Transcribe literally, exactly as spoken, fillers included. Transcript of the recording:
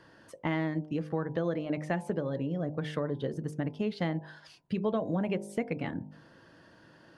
and the affordability and accessibility, like with shortages of this medication, people don't want to get sick again.